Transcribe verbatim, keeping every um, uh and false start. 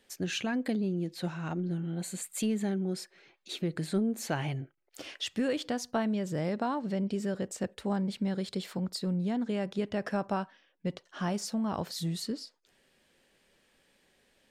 es eine schlanke Linie zu haben, sondern dass das Ziel sein muss, ich will gesund sein. Spüre ich das bei mir selber, wenn diese Rezeptoren nicht mehr richtig funktionieren? Reagiert der Körper mit Heißhunger auf Süßes?